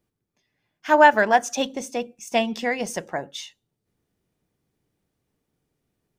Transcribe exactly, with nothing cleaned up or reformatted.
However, let's take the stay, staying curious approach.